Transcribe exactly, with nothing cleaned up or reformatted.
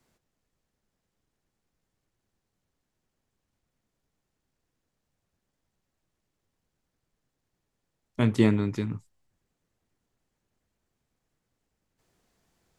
Entiendo, entiendo.